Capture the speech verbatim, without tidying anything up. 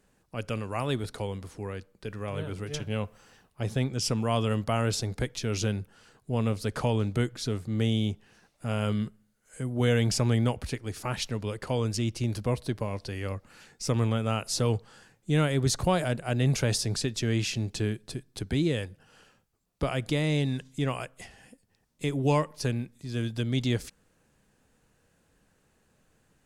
I'd done a rally with Colin before I did a rally yeah, with Richard. Yeah. You know, I think there's some rather embarrassing pictures in one of the Colin books of me um, wearing something not particularly fashionable at Colin's eighteenth birthday party or something like that. So, you know, it was quite a, an interesting situation to, to, to be in. But again, you know, it worked, and the the media